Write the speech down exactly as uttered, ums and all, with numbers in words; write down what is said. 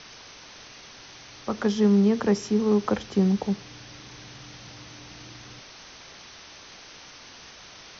покажи мне красивую картинку